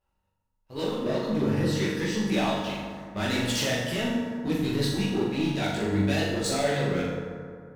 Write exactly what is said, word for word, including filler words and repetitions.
Hello and welcome to A History of Christian Theology. My name is Chad Kim. With me this week will be Doctor Ribet Rosario Rib.